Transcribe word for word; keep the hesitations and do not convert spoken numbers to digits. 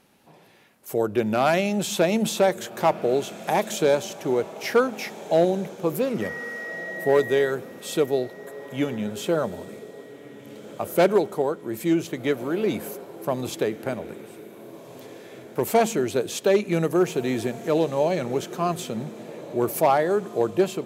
for denying same-sex couples access to a church-owned pavilion for their civil union ceremony. A federal court refused to give relief from the state penalties. Professors at state universities in Illinois and Wisconsin were fired or disciplined